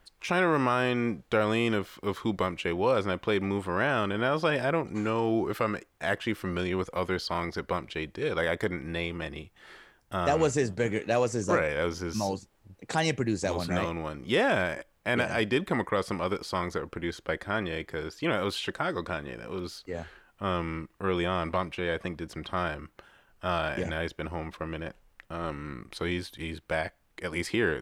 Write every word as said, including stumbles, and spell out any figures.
trying to remind Darlene of, of who Bump J was, and I played Move Around, and I was like, I don't know if I'm actually familiar with other songs that Bump J did. Like, I couldn't name any. Um, that was his bigger, that was his, like, right, that was his most, Kanye produced that most one, right? known one. Yeah, and yeah. I, I did come across some other songs that were produced by Kanye, because, you know, it was Chicago Kanye that was yeah. um, early on. Bump J, I think, did some time, uh, yeah. and now he's been home for a minute. Um, so he's he's back, at least here,